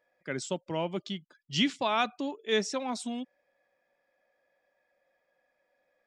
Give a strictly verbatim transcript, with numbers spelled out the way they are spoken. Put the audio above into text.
Cara, isso só prova que, de fato, esse é um assunto